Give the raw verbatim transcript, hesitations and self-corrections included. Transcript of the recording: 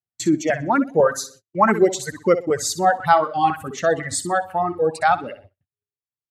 two Gen one ports, one of which is equipped with Smart Power On for charging a smartphone or tablet.